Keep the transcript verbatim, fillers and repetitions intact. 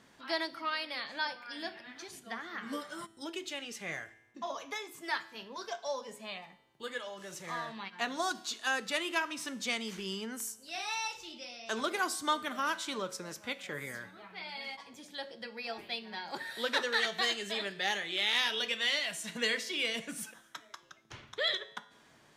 I'm gonna cry now. Like, look, just that. Look, look at Jenny's hair. Oh, that's nothing. Look at Olga's hair. Look at Olga's hair. Oh my God. And look, uh, Jenny got me some Jenny beans. Yeah, she did. And look at how smoking hot she looks in this picture here. Stop it. Just look at the real thing, though. Look at the real thing is even better. Yeah, look at this. There she is.